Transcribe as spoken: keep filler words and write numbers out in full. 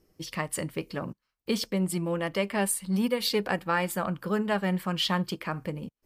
Persönlichkeitsentwicklung. Ich bin Simona Deckers, Leadership Advisor und Gründerin von Shanti Company.